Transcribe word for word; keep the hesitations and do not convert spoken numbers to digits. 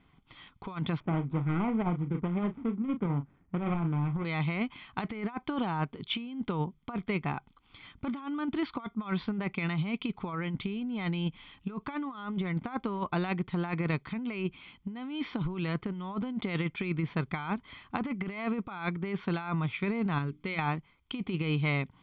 ਕੁਆਂਟਸਟਾਰ ਜਹਾਜ਼ ਅੱਜ ਦੁਪਹਿਰ ਸਿਡਨੀ ਤੋਂ ਰਵਾਨਾ ਹੋਇਆ ਹੈ ਅਤੇ ਰਾਤੋਂ ਰਾਤ ਚੀਨ ਤੋਂ ਪਰਤੇਗਾ। ਪ੍ਰਧਾਨ ਮੰਤਰੀ ਸਕਾਟ ਮੋਰਿਸਨ ਦਾ ਕਹਿਣਾ ਹੈ ਕਿ ਕੁਆਰੰਟੀਨ ਯਾਨੀ ਲੋਕਾਂ ਨੂੰ ਆਮ ਜਨਤਾ ਤੋਂ ਅਲੱਗ ਥਲੱਗ ਰੱਖਣ ਲਈ ਨਵੀਂ ਸਹੂਲਤ ਨਾਰਦਰਨ ਟੈਰੀਟਰੀ ਦੀ ਸਰਕਾਰ ਅਤੇ ਗ੍ਰਹਿ ਵਿਭਾਗ ਦੇ ਸਲਾਹ ਮਸ਼ਵਰੇ ਨਾਲ ਤਿਆਰ ਕੀਤੀ ਗਈ ਹੈ।